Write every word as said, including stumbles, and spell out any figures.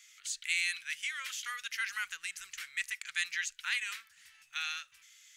And the heroes start with a treasure map that leads them to a Mythic Avengers item. Uh,